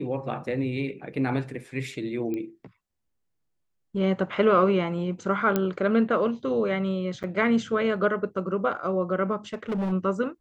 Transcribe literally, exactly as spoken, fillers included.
واطلع تاني ايه اكن عملت ريفرش ليومي. يا طب حلو قوي، يعني بصراحة الكلام اللي انت قلته يعني شجعني شوية اجرب التجربة او اجربها بشكل منتظم.